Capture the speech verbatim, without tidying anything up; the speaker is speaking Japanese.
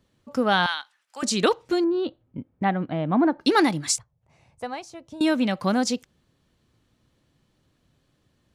僕はごじろっぷんになる、えー、間もなく今なりました。毎週金曜日のこの時間